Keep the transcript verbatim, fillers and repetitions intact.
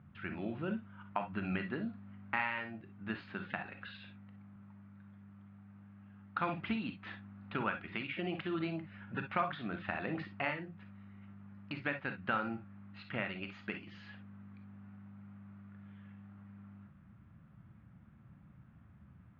removal of the middle and distal phalanx. Complete toe amputation, including the proximal phalanx, and is better done sparing its base.